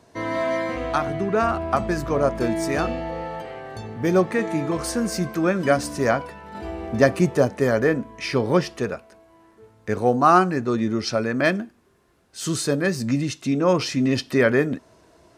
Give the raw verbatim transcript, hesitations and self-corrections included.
Ardura apez gorateltzean, Belokek igortzen zituen gazteak jakitatearen xogosterat. Erroman edo Jerusalemen, zuzenez Giristino sinestearen